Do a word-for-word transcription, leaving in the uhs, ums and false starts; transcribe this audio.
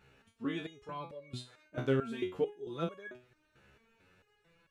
breathing problems, and there's a, quote, limited